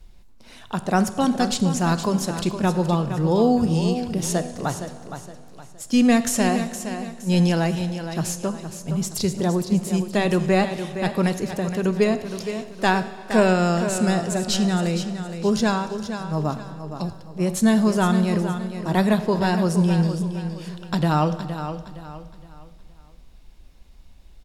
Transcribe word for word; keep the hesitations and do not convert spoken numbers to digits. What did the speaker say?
A transplantační zákon se připravoval dlouhých deset let. S tím, jak se měnili často ministři zdravotnictví v té době, nakonec i v této době, tak jsme začínali pořád znova od věcného záměru, paragrafového znění a dál.